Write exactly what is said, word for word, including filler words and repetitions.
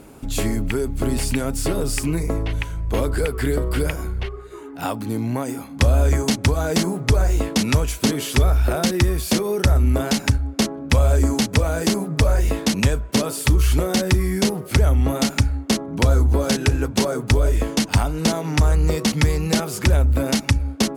Тебе приснятся сны, пока крепко обнимаю. Баю, баю, бай, ночь пришла, а ей все рано. Баю, баю, бай, непослушна и упряма. Баю, бай, ля-ля, баю, бай, она манит меня взглядом.